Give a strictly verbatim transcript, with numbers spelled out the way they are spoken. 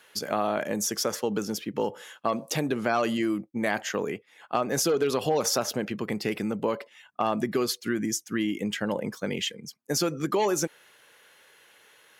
uh, and successful business people um, tend to value naturally. Um, and so there's a whole assessment people can take in the book um, that goes through these three internal inclinations. And so the goal isn't